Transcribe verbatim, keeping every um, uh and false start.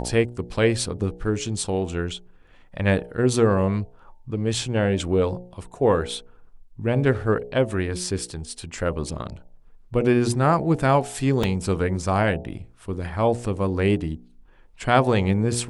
take the place of the Persian soldiers, and at Erzurum the missionaries will, of course, render her every assistance to Trebizond. But it is not without feelings of anxiety for the health of a lady traveling in this